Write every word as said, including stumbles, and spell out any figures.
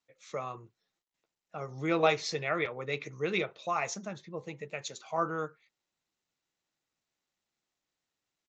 from a real life scenario where they could really apply. Sometimes people think that that's just harder.